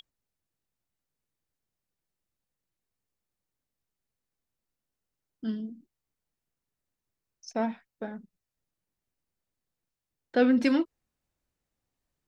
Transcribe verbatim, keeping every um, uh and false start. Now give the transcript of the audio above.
مم. صح فعلا. طب انتي ممكن